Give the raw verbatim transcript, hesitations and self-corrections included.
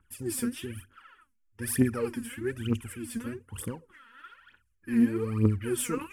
initiative d'essayer d'arrêter de fumer. Déjà, je te féliciterai pour ça. Et euh, bien sûr,